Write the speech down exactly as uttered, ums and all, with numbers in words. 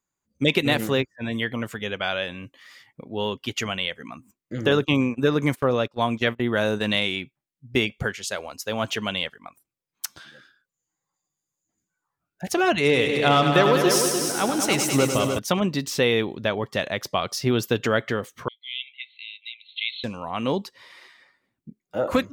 Make it mm-hmm. Netflix, and then you're going to forget about it, and we'll get your money every month. Mm-hmm. They're looking they're looking for like longevity rather than a big purchase at once. They want your money every month. That's about it. Um, there was, a, I wouldn't say slip up, but someone did say that worked at Xbox. He was the director of programming. His name is Jason Ronald. Uh-oh. Quick